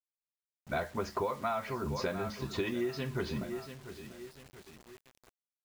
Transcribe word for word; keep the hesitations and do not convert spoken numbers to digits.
Mack was court-martialed and sentenced to two years in prison.